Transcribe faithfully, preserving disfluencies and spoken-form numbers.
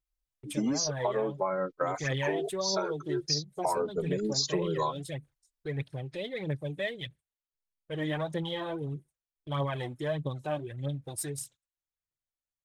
These Lo que haya autobiographical hecho, lo que esté segments are pasando, the que les main cuente ella, o storyline. sea, que les cuente ella, que les cuente ella. Pero ya no tenía el- la valentía de contarles, ¿no? Entonces,